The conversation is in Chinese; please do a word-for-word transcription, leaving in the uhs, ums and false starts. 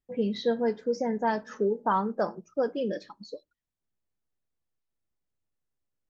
品是会出现在厨房等特定的场所。